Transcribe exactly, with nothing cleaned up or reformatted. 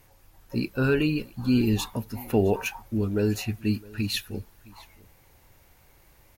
The early years of the fort were relatively peaceful.